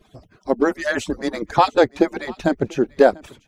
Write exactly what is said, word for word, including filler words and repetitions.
abbreviation meaning conductivity temperature depth.